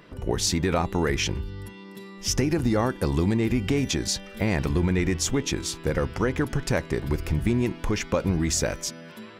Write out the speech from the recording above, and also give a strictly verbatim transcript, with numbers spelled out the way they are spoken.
or seated operation. State-of-the-art illuminated gauges and illuminated switches that are breaker protected with convenient push-button resets.